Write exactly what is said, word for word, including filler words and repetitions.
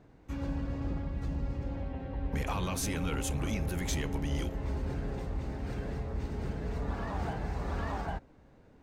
Med alla scener som du inte fick se på bio.